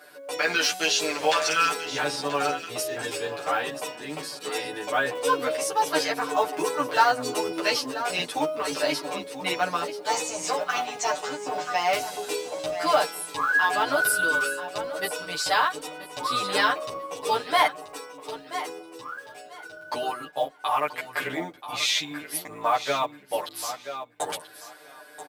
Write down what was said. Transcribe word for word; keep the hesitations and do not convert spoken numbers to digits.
Bände sprechen, Worte. Wie heißt es nochmal? Wie ist in den drei Dings? In den drei. So, wirklich sowas, was ich einfach auf tuten und blasen und brechen. Nee, tuten und brechen und. Nee, warte mal. Dass dir so ein Interpretum fällt. Kurz, aber nutzlos. Mit Micha, Kilian und Matt. Und Matt. Gol o Ark Krim Ishi Maga Borz.